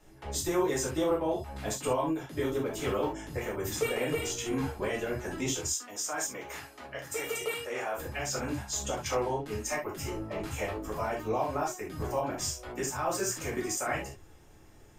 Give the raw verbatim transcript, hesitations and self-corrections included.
Steel is a durable and strong building material that can withstand extreme weather conditions and seismic activity. They have excellent structural integrity and can provide long-lasting performance. These houses can be designed